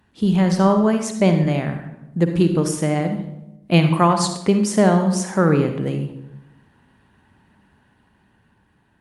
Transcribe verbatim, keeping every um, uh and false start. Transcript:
"He has always been there," the people said, and crossed themselves hurriedly.